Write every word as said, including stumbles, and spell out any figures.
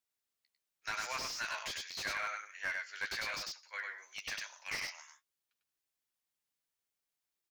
Na własne oczy widziałem, jak wyleciała z pokoju niczym oparzona.